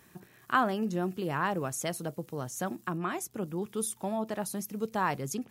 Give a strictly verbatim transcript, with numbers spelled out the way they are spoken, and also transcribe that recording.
além de ampliar o acesso da população a mais produtos com alterações tributárias,